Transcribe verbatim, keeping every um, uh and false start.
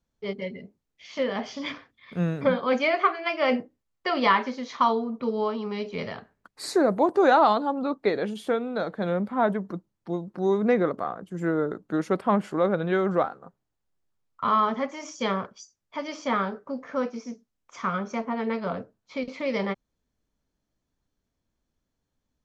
对对对，是的，是的。嗯，我觉得他们那个豆芽就是超多，有没有觉得？是的，不过豆芽好像他们都给的是生的，可能怕就不不不那个了吧，就是比如说烫熟了，可能就软了。啊，他就想，他就想顾客就是尝一下它的那个脆脆的那。